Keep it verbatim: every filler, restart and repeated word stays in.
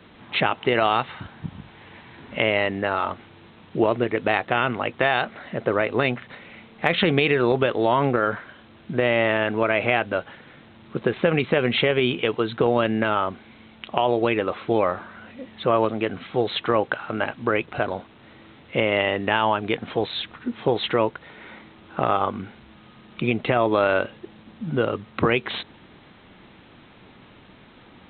chopped it off and uh, welded it back on like that at the right length. Actually made it a little bit longer than what I had. The with the seventy-seven Chevy, it was going um, all the way to the floor, so I wasn't getting full stroke on that brake pedal. And now I'm getting full full stroke. Um, you can tell the the brakes